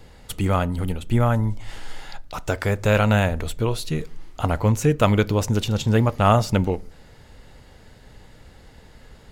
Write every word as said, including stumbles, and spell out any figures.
Zpívání, hodně do zpívání a také té rané dospělosti. A na konci, tam, kde to vlastně začne, začne zajímat nás, nebo